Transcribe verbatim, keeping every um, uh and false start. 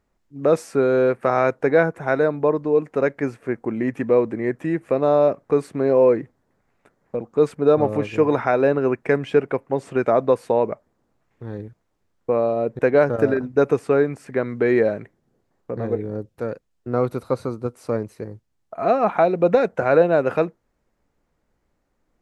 بس آه، فاتجهت حاليا برضو، قلت ركز في كليتي بقى ودنيتي، فانا قسم اي اي. فالقسم ده ما اه فيهوش جامد. شغل حاليا غير كام شركة في مصر يتعدى الصوابع. ايوه. فاتجهت انت للداتا ساينس جنبية يعني. فانا بك... ايوه انت ناوي تتخصص داتا ساينس يعني؟ اه حال بدأت حاليا، انا دخلت